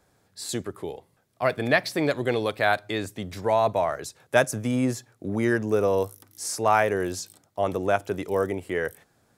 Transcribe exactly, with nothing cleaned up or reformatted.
Super cool. All right, the next thing that we're going to look at is the drawbars. That's these weird little sliders on the left of the organ here.